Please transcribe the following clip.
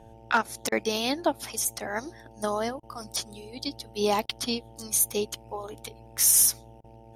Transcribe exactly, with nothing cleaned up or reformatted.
After the end of his term, Noel continued to be active in state politics.